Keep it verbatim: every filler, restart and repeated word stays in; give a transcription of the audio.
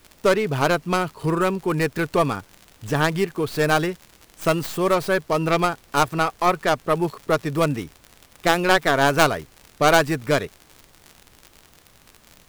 उत्तरी भारतमा खुर्रमको नेतृत्वमा जहाँगिरको सेनाले सन् सोह्र सय पन्ध्रमा आफ्ना अर्का प्रमुख प्रतिद्वन्द्वी काङ्गडाका राजालाई पराजित गरे।